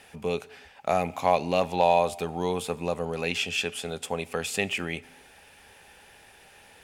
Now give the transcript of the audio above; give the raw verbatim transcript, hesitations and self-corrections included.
book um, called Love Laws, The Rules of Love and Relationships in the twenty-first Century.